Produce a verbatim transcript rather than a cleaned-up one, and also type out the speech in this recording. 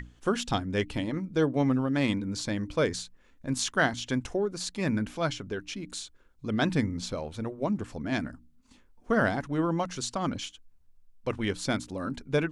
First time they came, their woman remained in the same place, and scratched and tore the skin and flesh of their cheeks, lamenting themselves in a wonderful manner. Whereat we were much astonished. But we have since learnt that it